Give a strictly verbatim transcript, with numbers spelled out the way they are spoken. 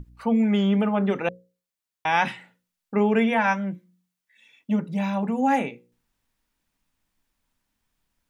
พรุ่งนี้มันวันหยุดแล้วนะรู้หรือยังหยุดยาวด้วย